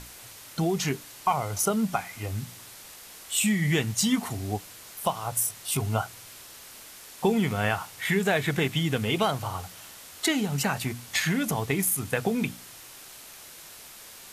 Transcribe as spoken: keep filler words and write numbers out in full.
多至二三百人，蓄怨积苦，发此凶案。宫女们呀，实在是被逼得没办法了，这样下去迟早得死在宫里。